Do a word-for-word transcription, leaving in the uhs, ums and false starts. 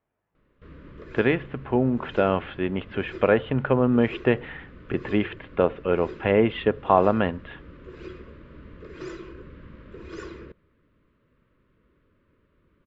Der erste Punkt, auf den ich zu sprechen kommen möchte, betrifft das Europäische Parlament.